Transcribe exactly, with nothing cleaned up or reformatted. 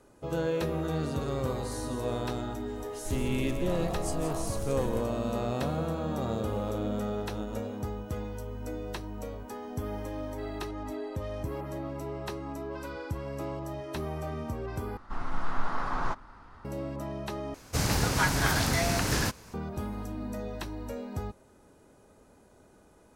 Да й не зросла, сідеться сховала.